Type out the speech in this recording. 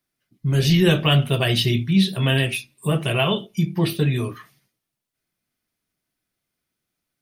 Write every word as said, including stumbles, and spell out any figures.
Masia de planta baixa i pis amb annex lateral i posterior.